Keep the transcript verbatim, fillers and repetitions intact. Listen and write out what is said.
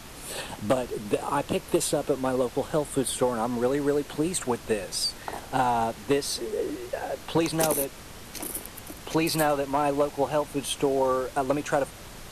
But th- I picked this up at my local health food store, and I'm really, really pleased with this. Uh, this, uh, please know that, please know that my local health food store. Uh, let me try to